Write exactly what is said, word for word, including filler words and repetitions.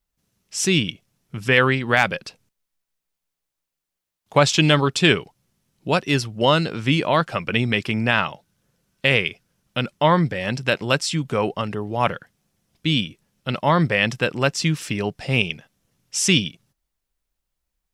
C. Very rabbit. Question number two. What is one V R company making now? A. An armband that lets you go underwater. B. An armband that lets you feel pain. C.